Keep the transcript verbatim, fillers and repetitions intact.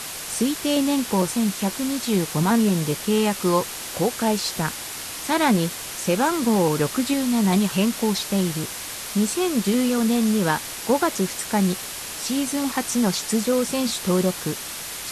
推定年俸せんひゃくにじゅうごまんえんで契約を更改した。さらに、背番号をろくじゅうななに変更している。にせんじゅうよねんにはごがつふつかにシーズン初の出場選手登録。